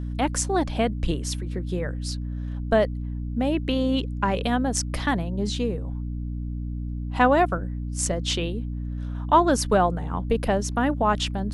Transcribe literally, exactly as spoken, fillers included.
excellent headpiece for your years, but maybe I am as cunning as you." "However," said she, "all is well now, because my watchman